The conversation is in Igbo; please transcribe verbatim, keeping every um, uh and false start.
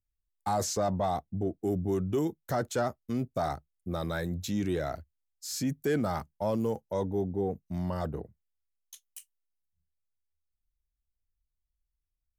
Asaba bụ obodo kacha nta na Naịjirịa site na ọnụ ọgụgụ mmadụ.